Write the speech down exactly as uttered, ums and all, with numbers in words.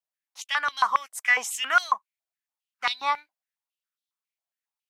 北の魔法使いスノーだにゃん。